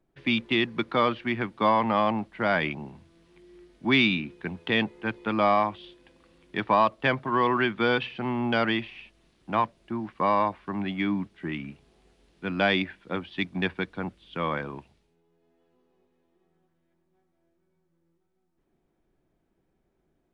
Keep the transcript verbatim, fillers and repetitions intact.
defeated because we have gone on trying. We, content at the last, if our temporal reversion nourish, not too far from the yew tree, the life of significant soil.